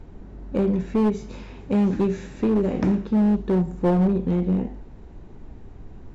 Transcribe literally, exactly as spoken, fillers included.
and feels and it feel like making me to vomit like that.